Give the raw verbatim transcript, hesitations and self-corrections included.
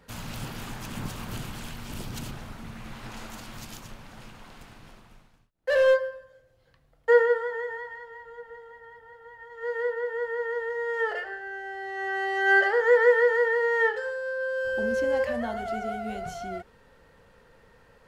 我们现在看到的这件乐器，